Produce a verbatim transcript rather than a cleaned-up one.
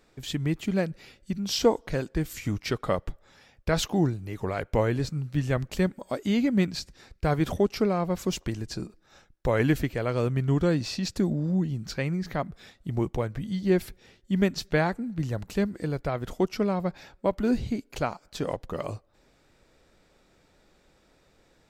F C Midtjylland i den såkaldte Future Cup. Der skulle Nikolaj Bøjlesen, William Klem og ikke mindst David Rucholava få spilletid. Bøjle fik allerede minutter i sidste uge i en træningskamp imod Brøndby I F, imens hverken William Klem eller David Rucholava var blevet helt klar til opgøret.